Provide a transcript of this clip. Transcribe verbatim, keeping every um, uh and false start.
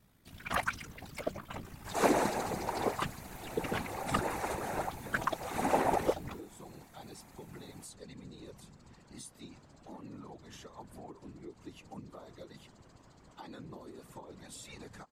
Lösung eines Problems eliminiert ist die unlogische, obwohl unmöglich, unweigerlich eine neue Folge Siedecast.